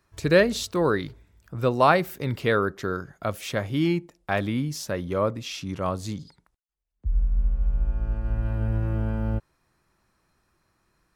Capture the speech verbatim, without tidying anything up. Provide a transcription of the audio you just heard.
Today's story, the life and character of Shahid Ali Sayyad Shirazi.